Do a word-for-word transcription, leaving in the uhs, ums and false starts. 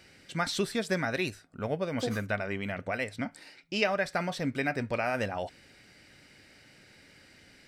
más sucios de Madrid. Luego podemos Uf. intentar adivinar cuál es, ¿no? Y ahora estamos en plena temporada de la O.